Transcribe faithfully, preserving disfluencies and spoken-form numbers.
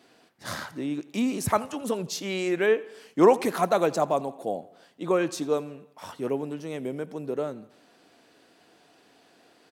이 삼중성취를 이렇게 가닥을 잡아놓고 이걸 지금 여러분들 중에 몇몇 분들은